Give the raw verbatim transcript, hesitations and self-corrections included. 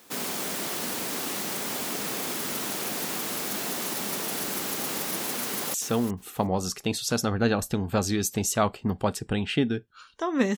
São famosas, que têm sucesso, na verdade elas têm um vazio existencial que não pode ser preenchido? Talvez.